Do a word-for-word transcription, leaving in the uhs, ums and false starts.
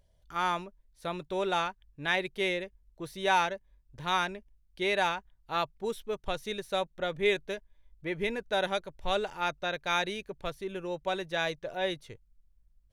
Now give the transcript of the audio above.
आम, समतोला, नारिकेर, कुसियार, धान, केरा आ पुष्प फसिल सभ प्रभृत विभिन्न तरहक फल आ तरकारीक फसिल रोपल जाइत अछि।